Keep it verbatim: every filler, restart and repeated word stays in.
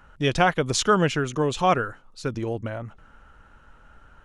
"The attack of the skirmishers grows hotter," said the old man.